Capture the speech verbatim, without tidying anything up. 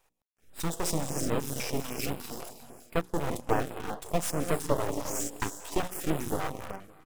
cent soixante-dix-neuf chemin Géty, quatre-vingt-trois trois cent quatre-vingt-dix à Pierrefitte-Varnes.